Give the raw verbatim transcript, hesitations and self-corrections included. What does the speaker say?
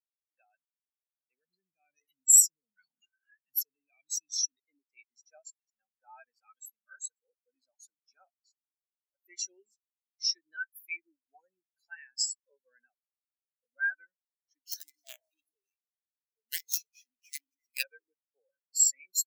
God. They represent God in the civil realm. And so they obviously should imitate his justice. Now, God is obviously merciful, but he's also just. Officials should not favor one class over another, but rather should treat them equally. The rich should be treated together with poor. The same